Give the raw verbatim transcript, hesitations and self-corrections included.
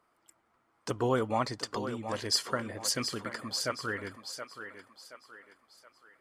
The boy wanted to believe that his friend had simply become separated.